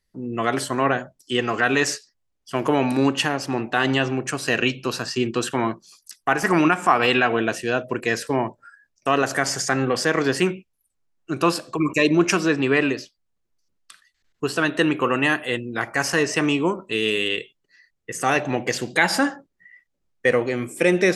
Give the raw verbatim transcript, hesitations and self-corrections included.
Nogales, Sonora, y en Nogales son como muchas montañas, muchos cerritos así, entonces como parece como una favela, güey, la ciudad, porque es como todas las casas están en los cerros y así. Entonces, como que hay muchos desniveles. Justamente en mi colonia, en la casa de ese amigo, eh, estaba de como que su casa, pero enfrente de